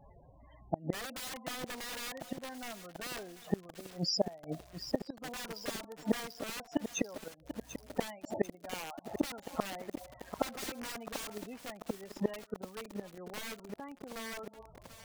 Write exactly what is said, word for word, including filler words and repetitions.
And day by day the Lord added to their number those who were being saved. This is the word of God this day for us as children. Thanks be to God. Let us pray. Our great mighty God, we do thank you this day for the reading of your word. We thank you, Lord,